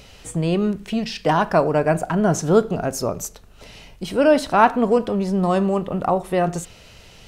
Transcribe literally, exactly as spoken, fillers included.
Nehmen viel stärker oder ganz anders wirken als sonst. Ich würde euch raten, rund um diesen Neumond und auch während des